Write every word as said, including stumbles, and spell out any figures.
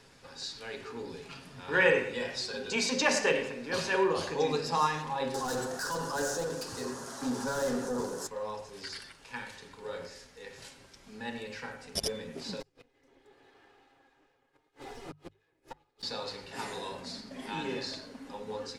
That's very cruelly. Uh, really? Yes. Uh, do you suggest anything? Do you ever say, oh, look, I could all do the this? time, I, I, I think it would be very important for Arthur's character growth if many attractive women set themselves in Camelot and, yeah. and want to